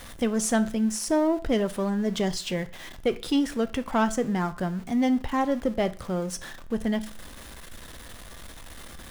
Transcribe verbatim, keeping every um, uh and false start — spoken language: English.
There was something so pitiful in the gesture that Keith looked across at Malcolm and then patted the bedclothes with an